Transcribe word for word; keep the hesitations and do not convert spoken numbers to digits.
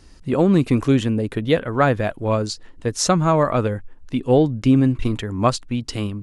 The only conclusion they could yet arrive at was that somehow or other the old demon painter must be tamed.